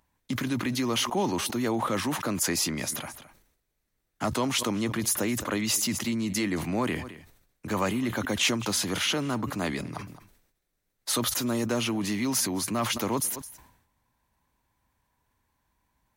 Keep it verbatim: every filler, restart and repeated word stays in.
и предупредила школу, что я ухожу в конце семестра. О том, что мне предстоит провести три недели в море, говорили как о чем-то совершенно обыкновенном. Собственно, я даже удивился, узнав, что родственники